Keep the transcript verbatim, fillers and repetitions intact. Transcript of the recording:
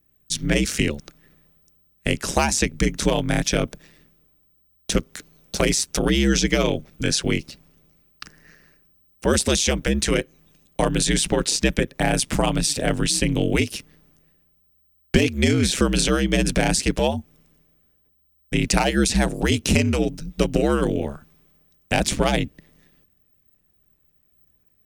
Mayfield. A classic Big twelve matchup took place three years ago this week. First, let's jump into it. Our Mizzou Sports Snippet, as promised every single week. Big news for Missouri men's basketball. The Tigers have rekindled the border war. That's right.